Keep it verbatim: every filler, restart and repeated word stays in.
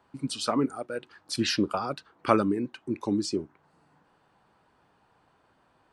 Zusammenarbeit zwischen Rat, Parlament und Kommission.